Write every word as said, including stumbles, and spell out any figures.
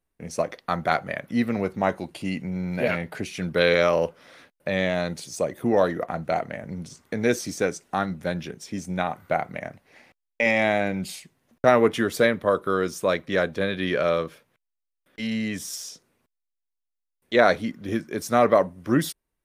And he's like, I'm Batman. Even with Michael Keaton yeah. and Christian Bale. And it's like, who are you? I'm Batman. And in this, he says, I'm Vengeance. He's not Batman. And kind of what you were saying, Parker, is like the identity of he's, yeah, he. His, it's not about Bruce